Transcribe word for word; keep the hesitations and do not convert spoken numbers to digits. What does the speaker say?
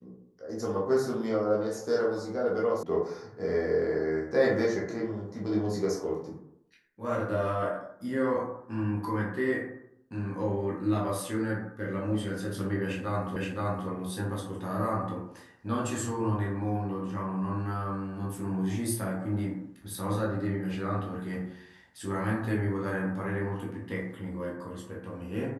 Insomma, questo è il mio la mia sfera musicale, però ehm, te invece che tipo di musica ascolti? Guarda, io, mhmm, come te, mhmm, ho la passione per la musica, nel senso mi piace tanto, piace tanto, l'ho sempre ascoltata tanto. Non ci sono nel mondo, diciamo, non, non sono un musicista e quindi questa cosa di te mi piace tanto perché sicuramente mi può dare un parere molto più tecnico, ecco, rispetto a me.